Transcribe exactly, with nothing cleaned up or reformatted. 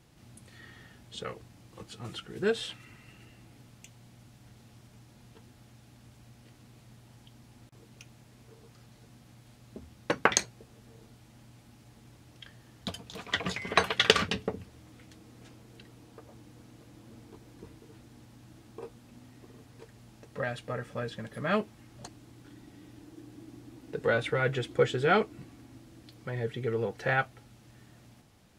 So let's unscrew this. Brass butterfly is going to come out. The brass rod just pushes out. Might have to give it a little tap.